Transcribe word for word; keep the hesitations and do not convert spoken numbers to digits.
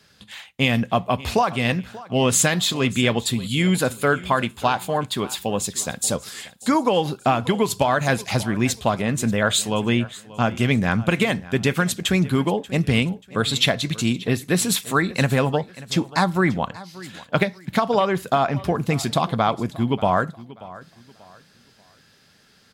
And a, a plugin will essentially be able to use a third-party platform to its fullest extent. So Google, uh, Google's Bard has, has released plugins, and they are slowly uh, giving them. But again, the difference between Google and Bing versus ChatGPT is this is free and available to everyone. Okay, a couple other uh, important things to talk about with Google Bard.